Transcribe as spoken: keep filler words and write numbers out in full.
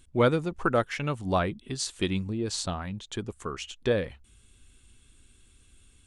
Whether the production of light is fittingly assigned to the first day.